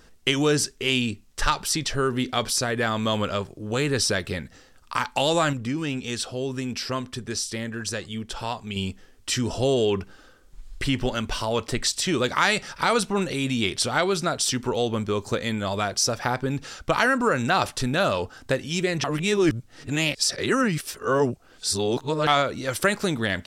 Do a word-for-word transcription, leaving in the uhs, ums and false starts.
It was a topsy-turvy, upside-down moment of, wait a second, I, all I'm doing is holding Trump to the standards that you taught me to hold people in politics too. Like I, I was born in eighty-eight, so I was not super old when Bill Clinton and all that stuff happened, but I remember enough to know that evangelical uh, yeah, Franklin Graham